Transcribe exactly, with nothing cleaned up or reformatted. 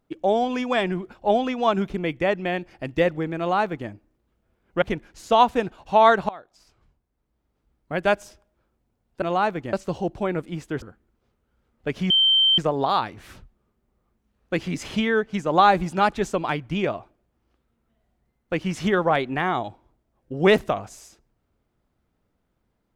The only one who, only one who can make dead men and dead women alive again. Right? Can soften hard hearts. Right? That's then alive again. That's the whole point of Easter. Like he, he's alive. Like he's here, he's alive. He's not just some idea. Like he's here right now with us.